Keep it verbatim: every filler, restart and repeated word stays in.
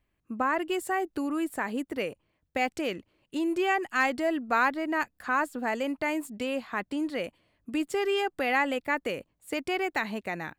ᱵᱟᱨᱜᱮᱥᱟᱭ ᱛᱩᱨᱩᱭ ᱥᱟᱹᱦᱤᱛ ᱨᱮ ᱯᱮᱴᱮᱞ ᱤᱱᱰᱤᱭᱟᱱ ᱟᱭᱰᱚᱞ ᱵᱟᱨ ᱨᱮᱱᱟᱜ ᱠᱷᱟᱥ ᱵᱷᱮᱞᱮᱱᱴᱟᱭᱤᱱᱥ ᱰᱮ ᱦᱟᱹᱴᱤᱧ ᱨᱮ ᱵᱤᱪᱟᱹᱨᱤᱭᱟᱹ ᱯᱮᱲᱟ ᱞᱮᱠᱟᱛᱮ ᱥᱮᱴᱮᱨᱮ ᱛᱟᱦᱮᱸᱠᱟᱱᱟ ᱾